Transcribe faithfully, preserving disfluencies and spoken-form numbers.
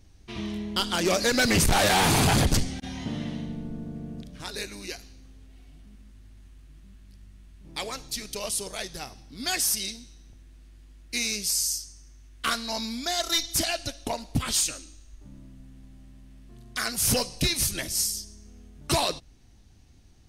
Uh-uh, your amen is tired. Hallelujah. I want you to also write down, mercy is an unmerited compassion and forgiveness God